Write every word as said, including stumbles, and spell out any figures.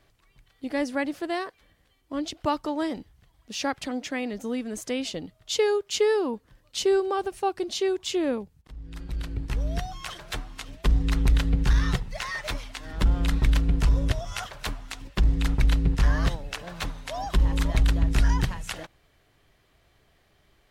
You guys ready for that? Why don't you buckle in? The sharp-tongued train is leaving the station. Choo choo! Choo motherfucking choo choo!